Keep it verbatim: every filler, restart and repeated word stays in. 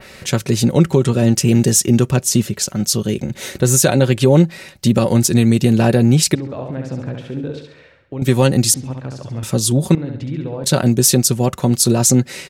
wirtschaftlichen und kulturellen Themen des Indo-Pazifiks anzuregen. Das ist ja eine Region, die bei uns in den Medien leider nicht genug Aufmerksamkeit findet. Und wir wollen in diesem Podcast auch mal versuchen, die Leute ein bisschen zu Wort kommen zu lassen,